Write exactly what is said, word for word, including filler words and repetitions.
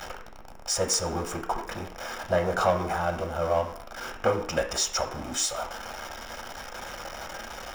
said Sir Wilfrid quickly, laying a calming hand on her arm. "Don't let this trouble you, sir."